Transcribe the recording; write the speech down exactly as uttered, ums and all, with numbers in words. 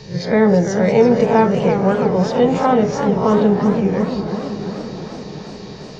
Experiments are aiming to fabricate workable spintronics and quantum computers.